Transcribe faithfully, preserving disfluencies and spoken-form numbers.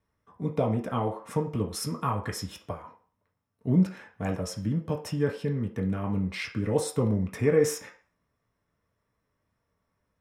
und damit auch von bloßem Auge sichtbar. Und weil das Wimpertierchen mit dem Namen Spirostomum teres